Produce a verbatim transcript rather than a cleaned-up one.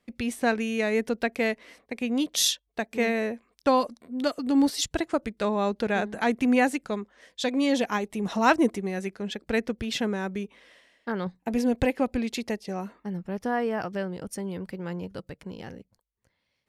písali a je to také, také nič, také... Mm. To, no, no musíš prekvapiť toho autora mm. aj tým jazykom. Však nie, že aj tým, hlavne tým jazykom, však preto píšeme, aby, aby sme prekvapili čitateľa. Áno, preto aj ja veľmi oceňujem, keď má niekto pekný jazyk.